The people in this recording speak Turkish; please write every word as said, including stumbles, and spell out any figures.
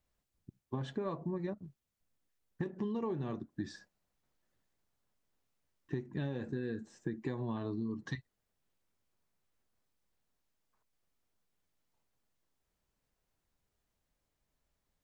Başka aklıma gel. Hep bunlar oynardık biz. Tek, evet evet. Tekken vardı doğru. Tek,